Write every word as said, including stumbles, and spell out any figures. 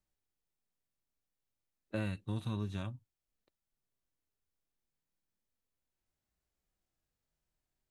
Evet, not alacağım.